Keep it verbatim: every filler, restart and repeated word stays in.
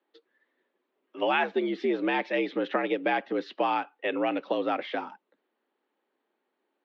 The last thing you see is Max Abmas trying to get back to his spot and run to close out a shot.